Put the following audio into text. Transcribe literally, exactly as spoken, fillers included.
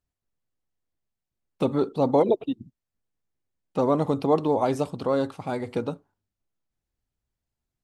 طب طب بقول لك ايه. طب انا كنت برضو عايز اخد رايك في حاجه كده.